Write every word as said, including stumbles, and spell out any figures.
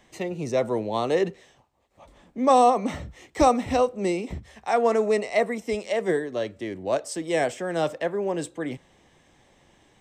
thing he's ever wanted. Mom, come help me. I want to win everything ever. Like, dude, what? So yeah, sure enough, everyone is pretty